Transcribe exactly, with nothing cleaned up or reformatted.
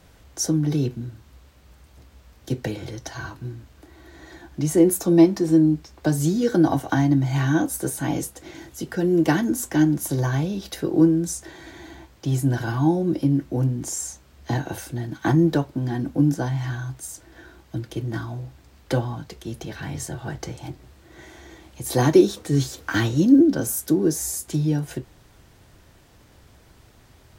zum Leben gebildet haben. Und diese Instrumente sind, basieren auf einem Herz, das heißt, sie können ganz, ganz leicht für uns diesen Raum in uns eröffnen, andocken an unser Herz, und genau dort geht die Reise heute hin. Jetzt lade ich dich ein, dass du es dir für